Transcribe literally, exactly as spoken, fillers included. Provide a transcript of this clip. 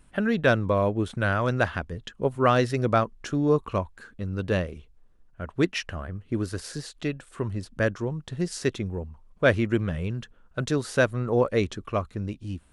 Henry Dunbar was now in the habit of rising about two o'clock in the day, at which time he was assisted from his bedroom to his sitting-room, where he remained until seven or eight o'clock in the evening.